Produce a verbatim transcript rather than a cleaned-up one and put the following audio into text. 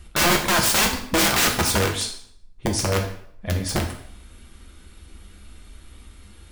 "I can see the officers," he said, and he said,